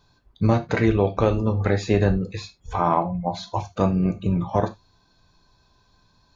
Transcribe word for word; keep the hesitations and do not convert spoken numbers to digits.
Matrilocal residence is found most often in Hort.